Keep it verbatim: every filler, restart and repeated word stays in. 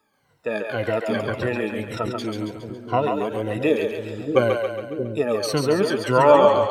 that I got the opportunity to come to Hollywood, and I did. But, you know, so there was a draw